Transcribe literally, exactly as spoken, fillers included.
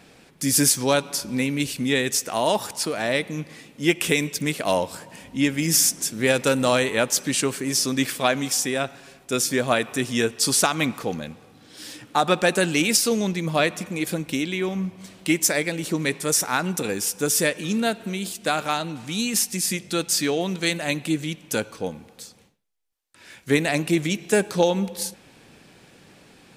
Dieses Wort nehme ich mir jetzt auch zu eigen. Ihr kennt mich auch. Ihr wisst, wer der neue Erzbischof ist und ich freue mich sehr, dass wir heute hier zusammenkommen. Aber bei der Lesung und im heutigen Evangelium geht es eigentlich um etwas anderes. Das erinnert mich daran, wie ist die Situation, wenn ein Gewitter kommt. Wenn ein Gewitter kommt,